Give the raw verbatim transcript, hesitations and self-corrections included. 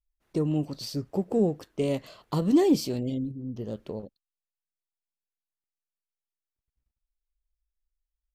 って思うことすっごく多くて、危ないですよね、日本でだと。